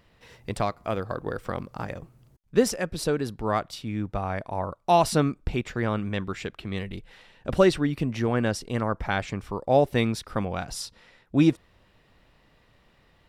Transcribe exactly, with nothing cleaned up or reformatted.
and talk other hardware from I O. This episode is brought to you by our awesome Patreon membership community, a place where you can join us in our passion for all things Chrome O S. We've